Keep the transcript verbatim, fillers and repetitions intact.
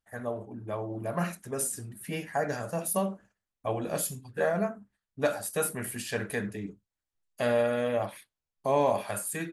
يعني لو لو لمحت بس ان في حاجه هتحصل او الاسهم هتعلى، لا هستثمر في الشركات دي. اه. اه حسيت